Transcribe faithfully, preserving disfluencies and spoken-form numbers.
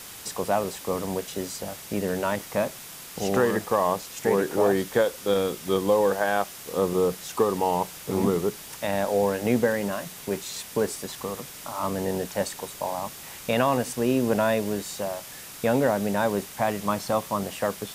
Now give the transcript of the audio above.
This goes out of the scrotum, which is uh, either a knife cut or straight across, straight where, across. where you cut the, the lower half of the scrotum off and mm-hmm. remove it. Uh, or a Newberry knife, which splits the scrotum, um, and then the testicles fall out. And honestly, when I was uh, younger, I mean, I was prided myself on the sharpest